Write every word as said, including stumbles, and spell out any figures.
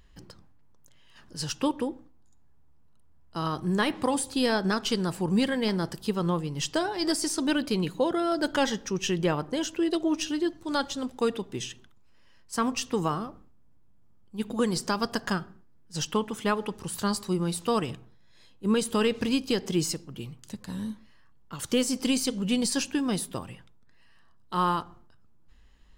Защото а, най-простия начин на формиране на такива нови неща е да се съберат едни хора, да кажат, че учредяват нещо и да го учредят по начина, по който пише. Само че това никога не става така, защото в лявото пространство има история. Има история преди тия трийсет години. Така е. А в тези трийсет години също има история. А